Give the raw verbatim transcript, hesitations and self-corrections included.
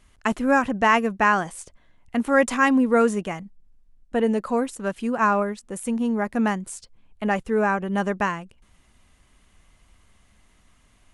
I threw out a bag of ballast, and for a time we rose again. But in the course of a few hours the sinking recommenced, and I threw out another bag.